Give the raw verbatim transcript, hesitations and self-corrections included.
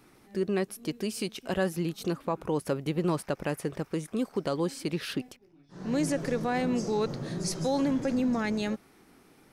четырнадцати тысяч различных вопросов. девяносто процентов из них удалось решить. Мы закрываем год с полным пониманием.